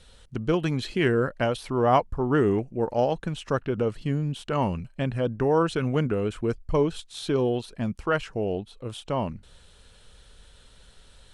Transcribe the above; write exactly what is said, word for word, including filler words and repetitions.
The buildings here, as throughout Peru, were all constructed of hewn stone, and had doors and windows with posts, sills, and thresholds of stone.